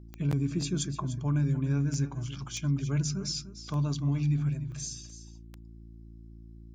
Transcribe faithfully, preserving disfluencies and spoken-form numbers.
El edificio se compone de unidades de construcción diversas, todas muy diferentes.